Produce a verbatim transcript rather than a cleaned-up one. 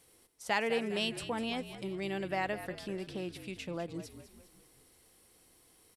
Saturday, May twentieth in Reno, Nevada for King of the Cage Future Legends.